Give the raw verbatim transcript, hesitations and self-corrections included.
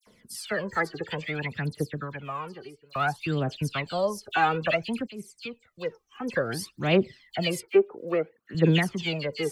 certain parts of the country when it comes to suburban moms, at least in the last few election cycles. Um, but I think if they stick with hunters, right, and they stick with the messaging that this